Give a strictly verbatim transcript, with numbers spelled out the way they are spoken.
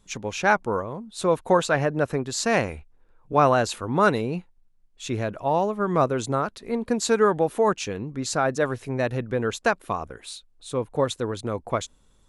chaperone, so of course I had nothing to say, while as for money, she had all of her mother's not inconsiderable fortune, besides everything that had been her stepfather's, so of course there was no question.